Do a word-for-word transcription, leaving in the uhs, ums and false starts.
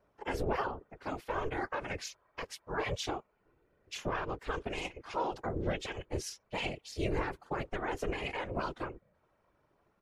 as well the co-founder of an ex- experiential travel company called Origin Escapes. You have quite the resume, and welcome.